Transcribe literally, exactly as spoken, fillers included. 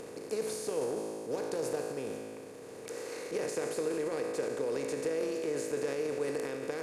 If so, what does that mean? Yes, absolutely right, uh, Goli. Today is the day when ambassadors